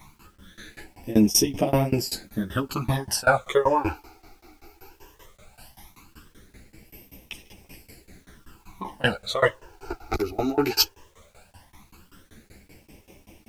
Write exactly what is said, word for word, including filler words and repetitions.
in Sea Ponds in Hilton Head, South Carolina. Oh, wait a minute, sorry. There's one more guest.